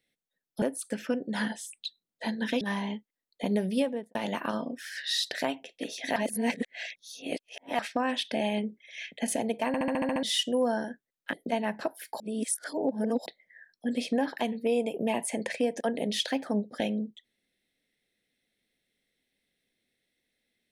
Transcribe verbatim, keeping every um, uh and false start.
und Sitz gefunden hast, dann richte mal deine Wirbelsäule auf, streck dich raus. Ich kann mir vorstellen, dass du eine ganze Schnur an deiner Kopfkrone liegst und dich noch ein wenig mehr zentriert und in Streckung bringt.